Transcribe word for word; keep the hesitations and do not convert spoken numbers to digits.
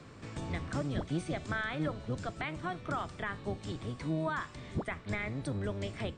นำข้าวเหนียวที่เสียบไม้ลงคลุกกับแป้งทอดกรอบตราโกกิให้ทั่วจากนั้นจุ่มลงในไข่